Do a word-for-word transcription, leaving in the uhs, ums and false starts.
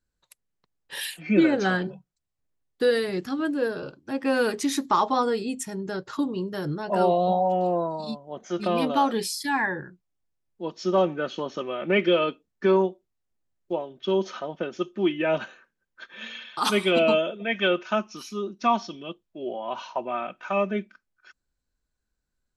玉兰茶。越南对他们的那个就是薄薄的一层的透明的那个里哦，我知里道了，面包着馅儿，我知道你在说什么，那个跟广州肠粉是不一样。那个那个它只是叫什么果，好吧？它那个